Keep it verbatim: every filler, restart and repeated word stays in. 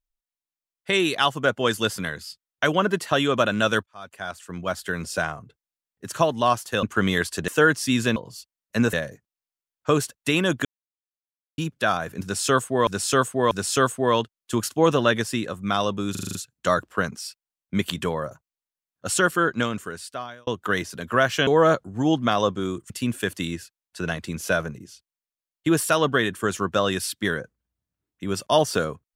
Hey, Alphabet Boys listeners. I wanted to tell you about another podcast from Western Sound. It's called Lost Hill, premieres today, third season, and the day. Host Dana Gould deep dive into the surf world, the surf world, the surf world to explore the legacy of Malibu's Dark Prince, Mickey Dora. A surfer known for his style, grace, and aggression, Dora ruled Malibu from the nineteen fifties to the nineteen seventies. He was celebrated for his rebellious spirit. He was also